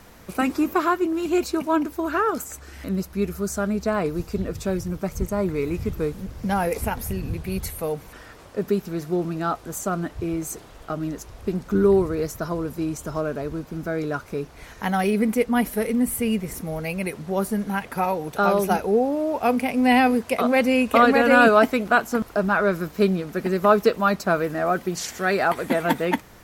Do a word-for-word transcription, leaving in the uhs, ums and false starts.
Thank you for having me here to your wonderful house in this beautiful sunny day. We couldn't have chosen a better day, really, could we? No, it's absolutely beautiful. Ibiza is warming up. The sun is, I mean, it's been glorious the whole of the Easter holiday. We've been very lucky. And I even dipped my foot in the sea this morning and it wasn't that cold. Oh, I was like, oh, I'm getting there. We're getting uh, ready, getting I ready. I don't know. I think that's a, a matter of opinion, because if I dipped my toe in there, I'd be straight out again, I think.